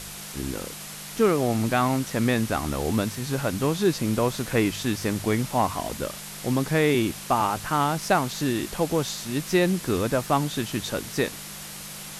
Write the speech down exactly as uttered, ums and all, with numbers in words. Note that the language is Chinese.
了。就是我们刚刚前面讲的，我们其实很多事情都是可以事先规划好的，我们可以把它像是透过时间格的方式去呈现。